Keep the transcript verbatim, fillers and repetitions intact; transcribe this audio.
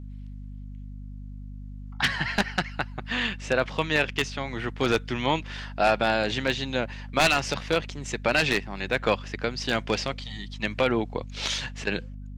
C'est la première question que je pose à tout le monde. Euh, ben, j'imagine mal un surfeur qui ne sait pas nager, on est d'accord. C'est comme si un poisson qui, qui n'aime pas l'eau, quoi. C'est le...